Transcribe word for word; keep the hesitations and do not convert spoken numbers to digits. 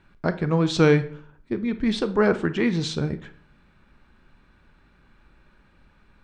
I can only say, give me a piece of bread for Jesus' sake.